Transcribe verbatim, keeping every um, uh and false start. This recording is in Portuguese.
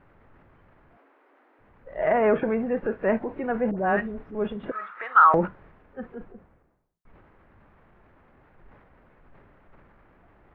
É, eu chamei de necessaire porque, na verdade, a gente chama de penal.